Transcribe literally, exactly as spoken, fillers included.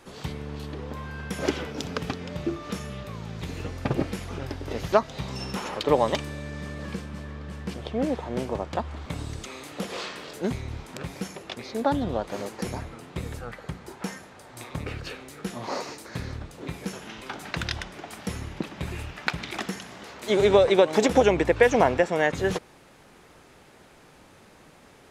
됐어? 잘 들어가네? 힘이 가는 것 같다? 응? 힘 받는 것 같다, 너트가. 괜찮아. 어. 이거, 이거, 이거 부직포 좀 밑에 빼주면 안 돼? 손에 찔